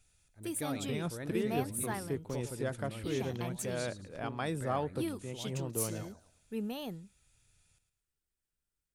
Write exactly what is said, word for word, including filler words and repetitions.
第三句 tem as trilhas para você conhecer a cachoeira, né? Que é, é a mais alta que tem aqui em Rondônia. Remain